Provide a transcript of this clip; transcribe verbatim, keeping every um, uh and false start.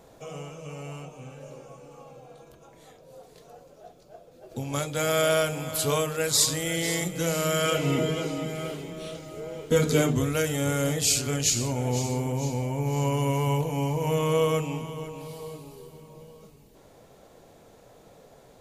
اومدن تا رسیدن به قبله عشقشون،